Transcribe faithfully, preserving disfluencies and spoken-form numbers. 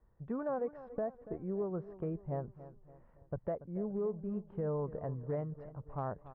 Do not expect that you will escape hence, but that you will be killed and rent apart.